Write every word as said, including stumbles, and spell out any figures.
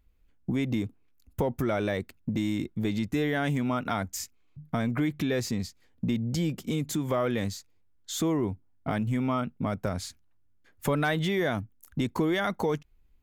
wey dey popular like the Vegetarian Human Acts and Greek lessons dey dig into violence, sorrow and human matters. For Nigeria, the Korean culture